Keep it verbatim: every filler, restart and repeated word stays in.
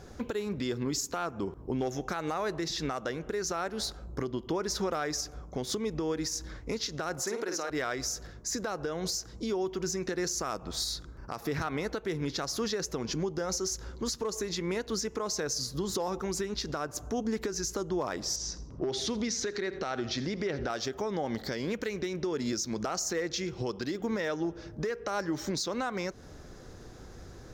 Empreender no Estado. O novo canal é destinado a empresários, produtores rurais, consumidores, entidades empresariais, cidadãos e outros interessados. A ferramenta permite a sugestão de mudanças nos procedimentos e processos dos órgãos e entidades públicas estaduais. O subsecretário de Liberdade Econômica e Empreendedorismo da sede, Rodrigo Melo, detalha o funcionamento